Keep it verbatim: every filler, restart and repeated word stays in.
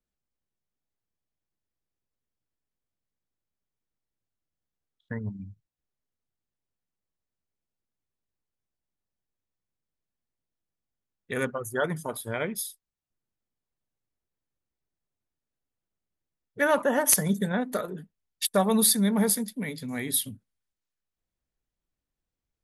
Sim. Ele é baseado em fatos reais? Ele é até recente, né? Tá- Estava no cinema recentemente, não é isso?